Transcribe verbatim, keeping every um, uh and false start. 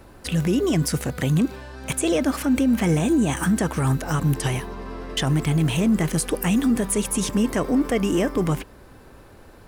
Slowenien zu verbringen, erzähl ihr doch von dem Valenia Underground Abenteuer. Schau mit deinem Helm, da wirst du hundertsechzig Meter unter die Erdoberfläche.